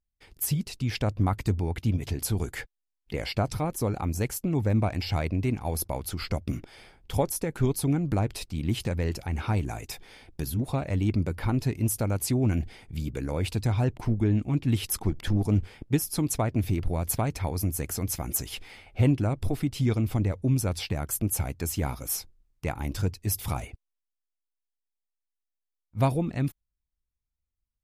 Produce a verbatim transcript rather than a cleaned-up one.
zieht die Stadt Magdeburg die Mittel zurück. Der Stadtrat soll am sechsten November entscheiden, den Ausbau zu stoppen. Trotz der Kürzungen bleibt die Lichterwelt ein Highlight. Besucher erleben bekannte Installationen wie beleuchtete Halbkugeln und Lichtskulpturen bis zum zweiten Februar zweitausendsechsundzwanzig. Händler profitieren von der umsatzstärksten Zeit des Jahres. Der Eintritt ist frei. Warum empfehlen